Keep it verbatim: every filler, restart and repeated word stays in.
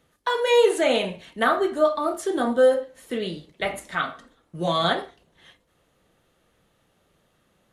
Amazing! Now we go on to number three. Let's count. One,